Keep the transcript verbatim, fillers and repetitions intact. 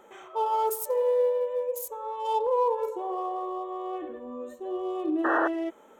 Assim são os olhos do meu